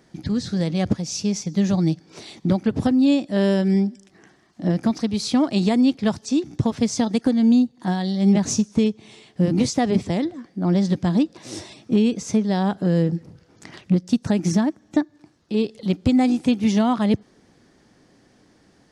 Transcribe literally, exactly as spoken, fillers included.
tous, vous allez apprécier ces deux journées. Donc le premier euh, euh, contribution est Yannick Lorty, professeur d'économie à l'université euh, Gustave Eiffel, dans l'est de Paris. Et c'est là euh, le titre exact et les pénalités du genre à l'époque.